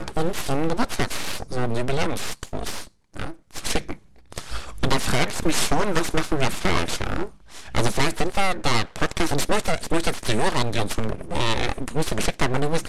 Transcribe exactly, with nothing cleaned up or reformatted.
und zum Geburtstag, so ein Jubiläumsgruß, ja, schicken. Und da frage ich mich schon, was machen wir falsch, ja? Also vielleicht sind wir der Podcast, und ich möchte, ich möchte jetzt die Hörer, die uns schon äh, Grüße geschickt haben, und du musst,